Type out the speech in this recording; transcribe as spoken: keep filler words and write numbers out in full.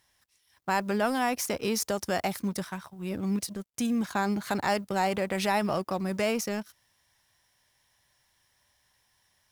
Maar het belangrijkste is dat we echt moeten gaan groeien. We moeten dat team gaan, gaan uitbreiden. Daar zijn we ook al mee bezig.